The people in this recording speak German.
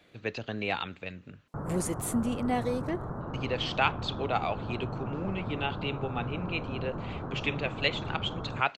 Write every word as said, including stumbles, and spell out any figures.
Veterinäramt wenden. Wo sitzen die in der Regel? Jede Stadt oder auch jede Kommune, je nachdem, wo man hingeht, jede bestimmte Flächenabschnitt hat